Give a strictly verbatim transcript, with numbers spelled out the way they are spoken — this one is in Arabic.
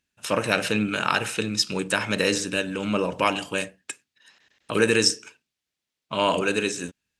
اتفرجت على فيلم، عارف فيلم اسمه ايه بتاع احمد عز ده، اللي هم الاربعه الاخوات، اولاد رزق. اه اولاد رزق.